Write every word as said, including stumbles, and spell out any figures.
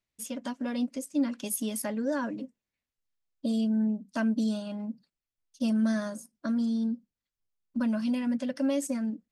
cierta flora intestinal que sí es saludable. Em, también, ¿qué más? A mí, bueno, generalmente lo que me decían